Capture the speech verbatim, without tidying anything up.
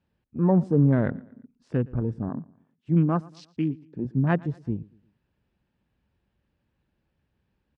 Monseigneur, said Pelisson, you must speak to His Majesty.